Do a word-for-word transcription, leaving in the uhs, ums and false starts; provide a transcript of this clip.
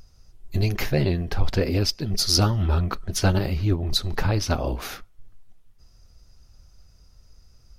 In den Quellen taucht er erst im Zusammenhang mit seiner Erhebung zum Kaiser auf.